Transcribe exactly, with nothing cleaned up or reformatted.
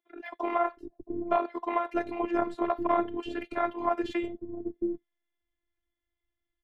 الحكومات بعض الحكومات لكن مجامسة والأفراد والشركات وهذا شيء